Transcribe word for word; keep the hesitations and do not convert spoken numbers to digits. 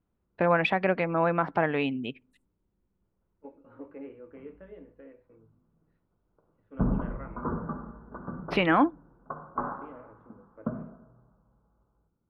Pero bueno, ya creo que me voy más para lo indie. O- ok, ok, está bien, está, es, un- es una buena rama. ¿Sí, no? Sí, ah, sí, me parece.